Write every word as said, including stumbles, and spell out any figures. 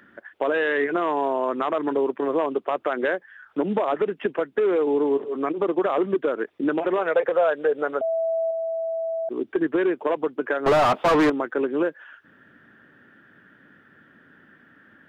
பழைய இனம் நாடாளுமன்ற உறுப்பினர்லாம் வந்து பார்த்தாங்க. ரொம்ப அதிர்ச்சி பட்டு ஒரு நண்பர் கூட அழுந்துட்டாரு. இந்த மாதிரி எல்லாம் நடக்குதா, இந்த இத்தனை பேர் கொலைப்பட்டிருக்காங்களா அசாவிய மக்களுக்கு